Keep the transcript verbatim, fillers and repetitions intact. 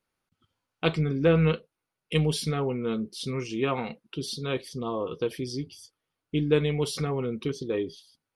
Akken llan imusnawen n tesnujya, tussnakt neɣ tafizikt, i llan imusnawen n tutlayt.